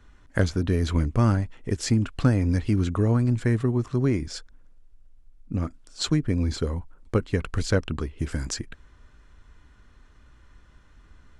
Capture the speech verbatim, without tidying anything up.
As the days went by, it seemed plain that he was growing in favor with Louise. Not sweepingly so, but yet perceptibly, he fancied.